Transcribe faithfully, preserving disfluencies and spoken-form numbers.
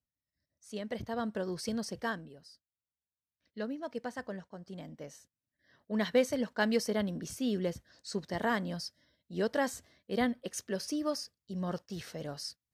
Siempre estaban produciéndose cambios. Lo mismo que pasa con los continentes. Unas veces los cambios eran invisibles, subterráneos, y otras eran explosivos y mortíferos.